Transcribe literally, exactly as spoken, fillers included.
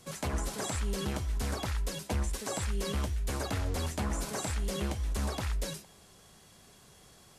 ecstasy, ecstasy, ecstasy.